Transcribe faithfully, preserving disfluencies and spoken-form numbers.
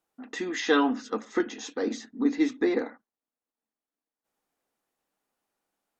two shelves of fridge space with his beer.